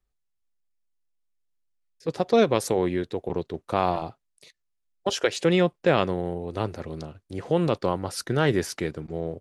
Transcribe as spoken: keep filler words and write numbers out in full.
そう、例えばそういうところとか、もしくは人によっては、あの、なんだろうな、日本だとあんま少ないですけれども、